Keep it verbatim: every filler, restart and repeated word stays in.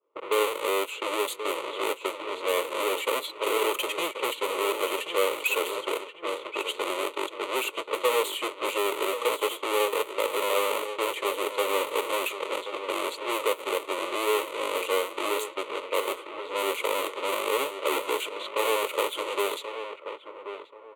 do trzydziestu złotych za miesiąc. To było wcześniej, wcześniej było dwadzieścia sześć złotych, cztery złote jest podwyżki. Natomiast ci, którzy kompostują odpady, mają pięciozłotową obniżkę, więc tutaj jest ulga, która powoduje, że jest tych odpadów zmniejszonych mniej, ale też skoro mieszkańców to jest